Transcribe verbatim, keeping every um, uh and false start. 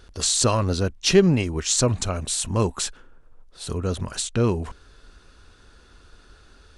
The sun is a chimney which sometimes smokes. So does my stove.